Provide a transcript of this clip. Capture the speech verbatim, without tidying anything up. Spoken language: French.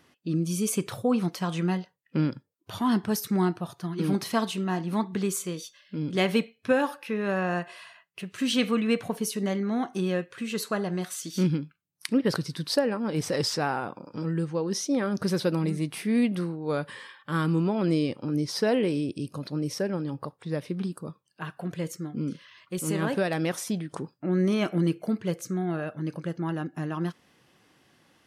Et il me disait, c'est trop, ils vont te faire du mal. Mm. Prends un poste moins important, ils mm. vont te faire du mal, ils vont te blesser. Mm. Il avait peur que, euh, que plus j'évoluais professionnellement et euh, plus je sois à la merci. Mm-hmm. Oui, parce que t'es toute seule, hein, et ça, ça, on le voit aussi, hein, que ça soit dans les études ou euh, à un moment on est, on est seul, et, et quand on est seul, on est encore plus affaibli, quoi. Ah, complètement. Mm. Et c'est on est vrai un peu à la merci, du coup. On est, on est complètement, euh, on est complètement à, la, à leur merci.